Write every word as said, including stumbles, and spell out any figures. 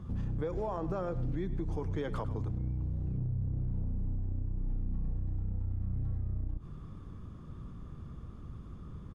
Ve o anda büyük bir korkuya kapıldım.